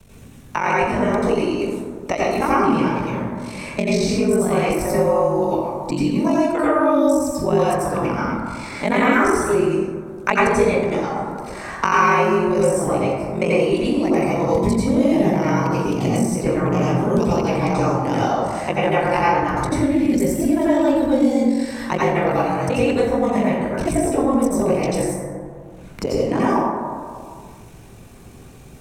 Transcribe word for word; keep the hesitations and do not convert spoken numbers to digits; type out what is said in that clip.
I cannot believe that you found me out here. And she was like, so, do you like girls? What's going on? And I honestly, I didn't know. I was like, maybe, like I'm open to it, and I'm not against it or whatever, but like I don't know. I've never had an opportunity to see if I like women. I've never gone on a date with a woman. I've never kissed a woman, so like I just didn't know.